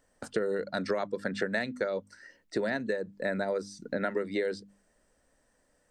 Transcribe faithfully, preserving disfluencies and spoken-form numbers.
after Andropov and Chernenko to end it, and that was a number of years